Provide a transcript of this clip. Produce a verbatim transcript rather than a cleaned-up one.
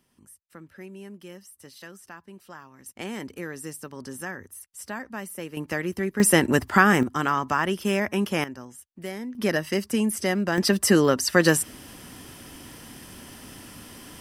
From premium gifts to show-stopping flowers and irresistible desserts, start by saving thirty-three percent with Prime on all body care and candles. Then get a fifteen-stem bunch of tulips for just